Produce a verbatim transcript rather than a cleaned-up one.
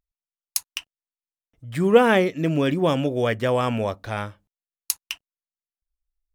July nĩ mweri wa mũgwanja wa mwaka.